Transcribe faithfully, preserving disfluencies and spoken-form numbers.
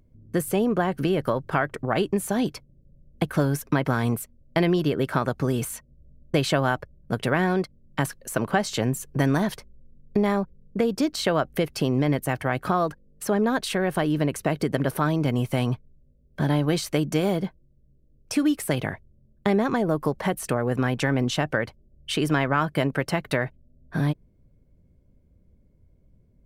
The same black vehicle parked right in sight. I close my blinds and immediately call the police. They show up, looked around, asked some questions, then left. Now, they did show up fifteen minutes after I called, so I'm not sure if I even expected them to find anything. But I wish they did. Two weeks later, I'm at my local pet store with my German Shepherd. She's my rock and protector. I...